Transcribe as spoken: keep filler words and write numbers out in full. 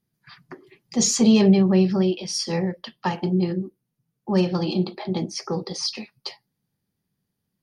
The City of New Waverly is served by the New Waverly Independent School District.